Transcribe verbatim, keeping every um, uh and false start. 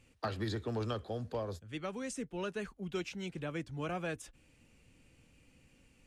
Až bych řekl možná kompars. Vybavuje si po letech útočník David Moravec.